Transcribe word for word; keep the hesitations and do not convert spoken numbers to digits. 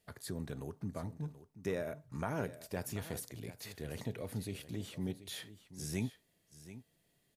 Aktion der Notenbanken. Der Markt, der hat sich ja festgelegt. Der rechnet offensichtlich mit sinkenden